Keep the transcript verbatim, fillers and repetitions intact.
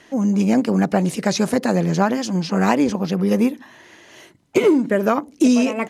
Un, diguem que una planificació feta de les hores, uns horaris, o com se vulgui dir, perdó, i... Quan la